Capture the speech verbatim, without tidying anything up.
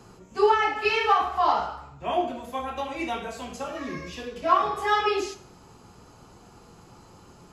Do I give a fuck? Don't give a fuck. I don't either. That's what I'm telling you. You shouldn't. Don't tell me.